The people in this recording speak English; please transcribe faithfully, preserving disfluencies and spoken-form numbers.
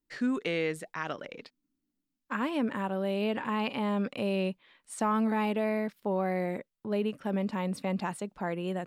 Who is Adelaide? I am Adelaide. I am a songwriter for Lady Clementine's Fantastic Party. That's